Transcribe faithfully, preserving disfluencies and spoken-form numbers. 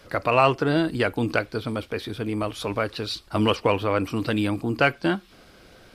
cap a l'altre, hi ha contactes amb espècies animals salvatges amb les quals abans no teníem contacte,